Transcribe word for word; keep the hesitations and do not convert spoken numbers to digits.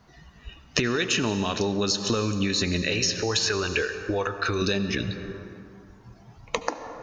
The original model was flown using an Ace four-cylinder, water-cooled engine.